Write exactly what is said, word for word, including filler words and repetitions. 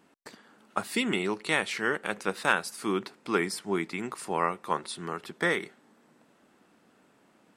A female cashier at a fast food place waiting for a consumer to pay.